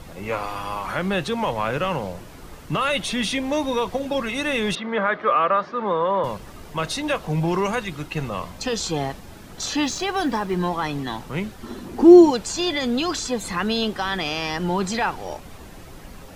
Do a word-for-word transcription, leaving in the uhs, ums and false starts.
이야, 할매 정말 와 이라노. 나이 칠십 먹어가 공부를 이래 열심히 할 줄 알았으면 마 진짜 공부를 하지 그렇겠나. 칠십. 칠십은 답이 뭐가 있노? 어이? 구, 칠은 육십삼이니까네 뭐지라고.